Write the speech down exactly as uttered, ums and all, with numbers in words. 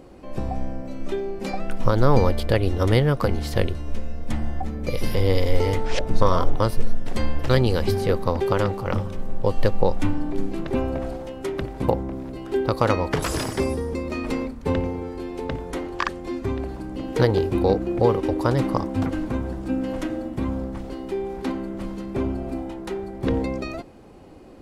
穴を開けたり滑らかにしたり。えー、まあまず何が必要かわからんから追ってこう。お、宝箱。何？ゴール、お金か。